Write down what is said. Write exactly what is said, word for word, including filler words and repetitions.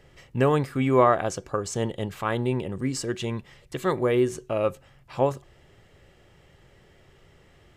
Knowing who you are as a person and finding and researching different ways of health